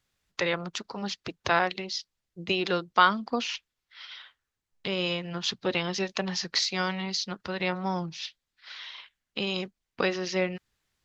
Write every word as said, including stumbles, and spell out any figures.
Tenía mucho con hospitales. Di los bancos, eh, no se podrían hacer transacciones, no podríamos, eh, pues hacer.